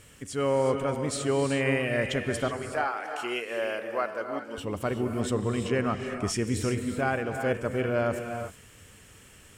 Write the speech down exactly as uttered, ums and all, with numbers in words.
Inizio trasmissione, c'è questa novità che eh, riguarda Goodmanson, l'affare Goodmanson con il Genoa che si è visto rifiutare l'offerta per